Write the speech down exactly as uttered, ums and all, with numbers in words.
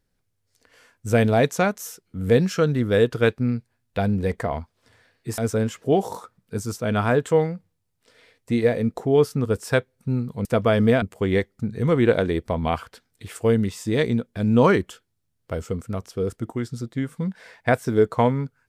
Sein Leitsatz, wenn schon die Welt retten, dann lecker, ist also ein Spruch, es ist eine Haltung, die er in Kursen, Rezepten und dabei mehr an Projekten immer wieder erlebbar macht. Ich freue mich sehr, ihn erneut bei fünf nach zwölf begrüßen zu dürfen. Herzlich willkommen,